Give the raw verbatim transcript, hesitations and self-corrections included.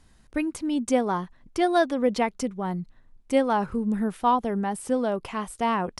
Bring to me Dilla, Dilla the rejected one, Dilla whom her father Masilo cast out.